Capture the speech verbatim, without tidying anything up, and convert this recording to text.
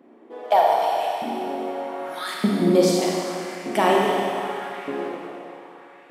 Elevating. One mission. Guiding.